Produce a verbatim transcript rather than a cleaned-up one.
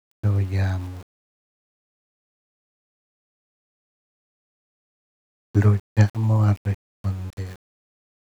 loyang, lo llamo a responder.